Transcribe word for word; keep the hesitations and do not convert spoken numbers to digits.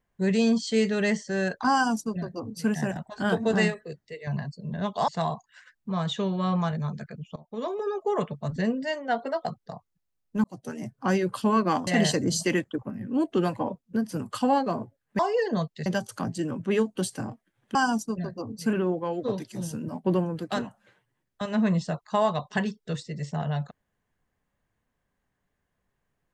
グリーンシードレスああ、そうそうそう。それそれ。みたいな、コストコうんうん。でよく売ってるようなやつね。なんかさ、まあ昭和生まれなんだけどさ、子供の頃とか全然なくなかった。なかったね。ああいう皮がシャリシャリしね、てるっていうかね。もっとなんか、なんつうの、皮がああいうのって目立つ感じのブヨっとした。ああ、そうそうね、そう。それの方が多かった気がそうそう。するな。子供の時あ、は。あんな風にさ、皮がパリッとしててさ、なんか